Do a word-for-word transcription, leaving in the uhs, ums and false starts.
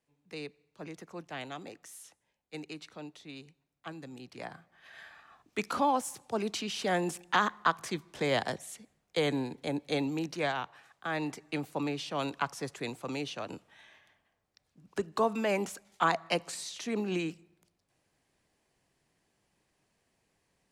the political dynamics in each country and the media. Because politicians are active players in, in, in media and information, access to information, the governments are extremely